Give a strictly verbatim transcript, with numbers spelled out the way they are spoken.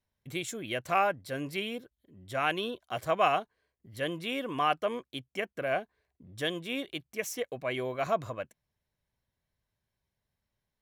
विधिषु यथा जञ्जीर्, जानी अथवा जञ्जीर् मातम् इत्यत्र जञ्जीर् इत्यस्य उपयोगः भवति।